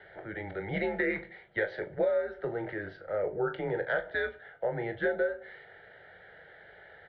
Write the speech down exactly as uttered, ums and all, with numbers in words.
including the meeting date. Yes, it was. The link is uh, working and active on the agenda.